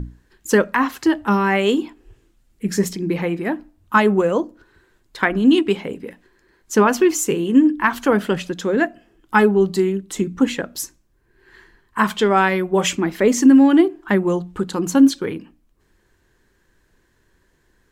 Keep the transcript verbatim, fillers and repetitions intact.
So after I, existing behaviour, I will, tiny new behaviour. So as we've seen, after I flush the toilet, I will do two push-ups. After I wash my face in the morning, I will put on sunscreen.